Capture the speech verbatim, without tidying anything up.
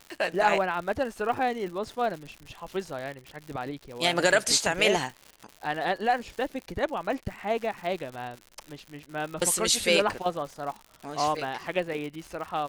لا هو انا عامه الصراحه يعني الوصفه انا مش مش حافظها يعني مش هكدب عليك يا يعني ما جربتش تعملها. انا لا انا شفتها في الكتاب وعملت حاجه حاجه ما مش مش ما, ما فكرتش ان انا احفظها الصراحه. اه ما حاجه زي دي الصراحه